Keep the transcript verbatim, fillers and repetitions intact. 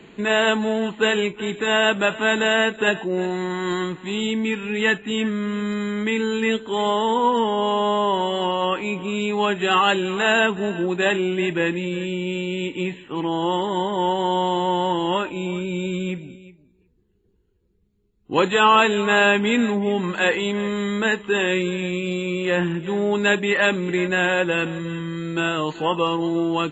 آتَيْنَا مُوسَى الْكِتَابَ فَلَا تَكُنْ فِي مِرْيَةٍ مِّن لِقَائِهِ وَجَعَلْنَاهُ هُدًى لِبَنِي إِسْرَائِيلَ وَجَعَلْنَا مِنْهُمْ أَئِمَّةً يَهْدُونَ بِأَمْرِنَا لَمَّا صَبَرُوا